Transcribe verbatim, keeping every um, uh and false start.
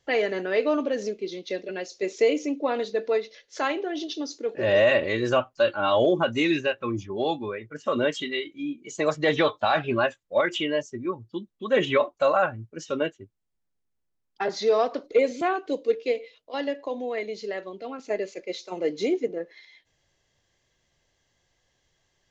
né? Não é igual no Brasil, que a gente entra no S P C e cinco anos depois sai, então a gente não se preocupa. É, eles, a, a honra deles é tão em jogo, é impressionante. E, e esse negócio de agiotagem lá é forte, né? Você viu? Tudo, tudo é agiota lá, impressionante. Agiota, exato, porque olha como eles levam tão a sério essa questão da dívida.